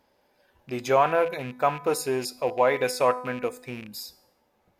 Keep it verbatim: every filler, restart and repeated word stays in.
The genre encompasses a wide assortment of themes.